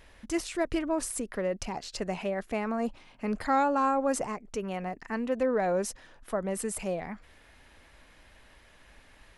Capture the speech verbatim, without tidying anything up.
disreputable secret attached to the Hare family, and Carlyle was acting in it under the rose for Missus Hare.